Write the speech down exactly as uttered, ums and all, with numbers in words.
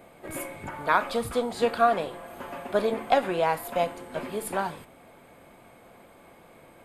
not just in Zircane, but in every aspect of his life.